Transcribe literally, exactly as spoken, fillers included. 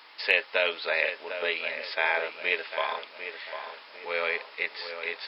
said those that would be inside of Medaphon. Well, it, it's it's